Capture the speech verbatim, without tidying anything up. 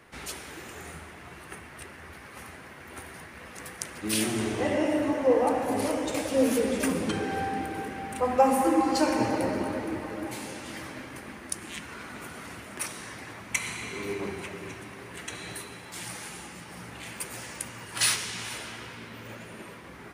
Evet, bu olan çok tehlikeli. Bak bastım bıçak yapıyor.